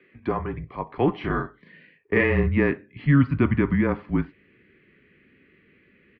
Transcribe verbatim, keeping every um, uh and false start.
dominating pop culture, and yet here's the W W F with